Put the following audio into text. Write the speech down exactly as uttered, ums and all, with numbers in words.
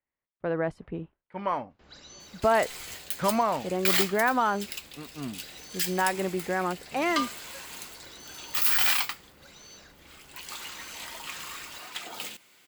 for the recipe. Come on. But come on. It ain't gonna be grandma's. Mm-mm. It's not gonna be grandma's. And